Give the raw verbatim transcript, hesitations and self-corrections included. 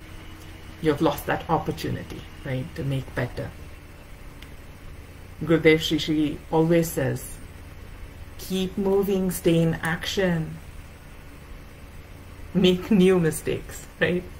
you've lost that opportunity, right, to make better. Gurudev Shri Shri always says, keep moving, stay in action, make new mistakes, right?